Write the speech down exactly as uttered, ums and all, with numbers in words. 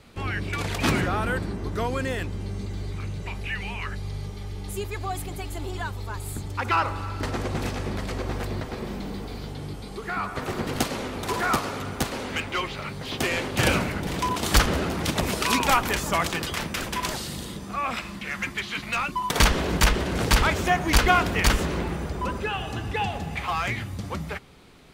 Stoddard, we're going in. The fuck you are? See if your boys can take some heat off of us. I got him! Look out! Look out! Mendoza, stand down. We got this, Sergeant. Uh, Damn it, this is not... I said we got this! Let's go, let's go! Kai, what the...